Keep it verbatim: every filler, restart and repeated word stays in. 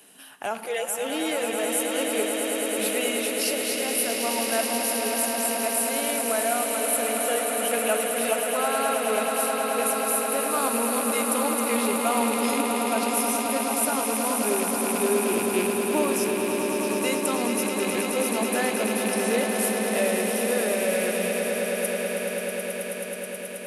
Alors que la série, euh, bah, c'est vrai que je vais, je vais chercher à savoir en avance euh, ce qui s'est passé, ou alors euh, ça va être une série que je vais regarder plusieurs fois, ou, euh, parce que c'est tellement un moment de détente que j'ai pas envie, enfin j'associe tellement ça à un moment de, de, de pause, de détente, de pause mentale, comme tu disais, euh, que... Euh,